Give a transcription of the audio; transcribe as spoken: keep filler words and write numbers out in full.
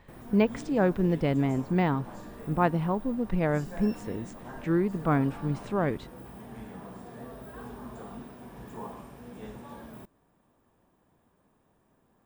Next he opened the dead man's mouth, and by the help of a pair of pincers drew the bone from his throat.